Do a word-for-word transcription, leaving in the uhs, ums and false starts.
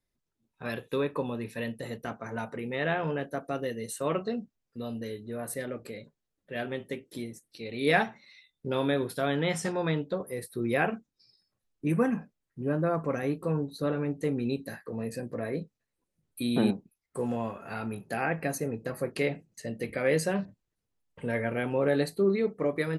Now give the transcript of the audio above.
A ver, tuve como diferentes etapas. La primera, una etapa de desorden, donde yo hacía lo que realmente quis- quería. No me gustaba en ese momento estudiar. Y bueno, yo andaba por ahí con solamente minitas, como dicen por ahí. Y Mm. como a mitad, casi a mitad fue que senté cabeza, le agarré amor al estudio, propiamente